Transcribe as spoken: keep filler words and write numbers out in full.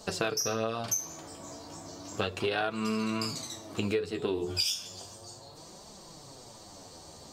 geser ke bagian pinggir situ.